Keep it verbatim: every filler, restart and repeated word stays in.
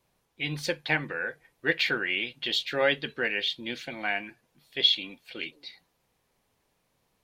In September, "Richery" destroyed the British Newfoundland fishing fleet.